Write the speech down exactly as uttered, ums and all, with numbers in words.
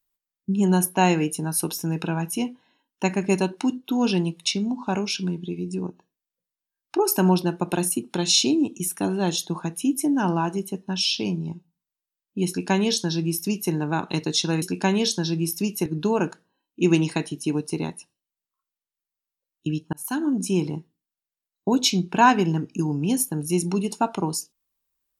Не настаивайте на собственной правоте, так как этот путь тоже ни к чему хорошему не приведет. Просто можно попросить прощения и сказать, что хотите наладить отношения. Если, конечно же, действительно вам этот человек, если, конечно же, действительно дорог, и вы не хотите его терять. И ведь на самом деле очень правильным и уместным здесь будет вопрос: